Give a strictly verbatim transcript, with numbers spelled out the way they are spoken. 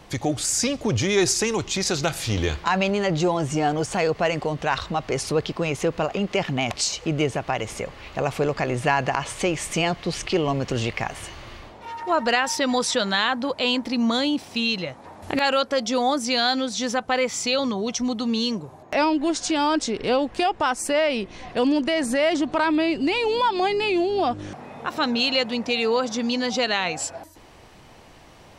ficou cinco dias sem notícias da filha. A menina de onze anos saiu para encontrar uma pessoa que conheceu pela internet e desapareceu. Ela foi localizada a seiscentos quilômetros de casa. O abraço emocionado é entre mãe e filha. A garota de onze anos desapareceu no último domingo. É angustiante. Eu, o que eu passei, eu não desejo para nenhuma mãe nenhuma. A família é do interior de Minas Gerais.